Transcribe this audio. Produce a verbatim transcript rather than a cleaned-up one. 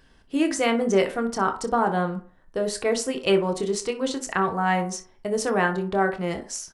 He examined it from top to bottom, though scarcely able to distinguish its outlines in the surrounding darkness.